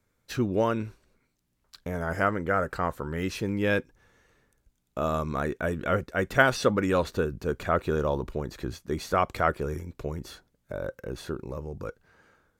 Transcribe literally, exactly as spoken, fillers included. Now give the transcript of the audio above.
two one, and I haven't got a confirmation yet. Um, I, I, I, I tasked somebody else to, to calculate all the points because they stopped calculating points at, at a certain level, but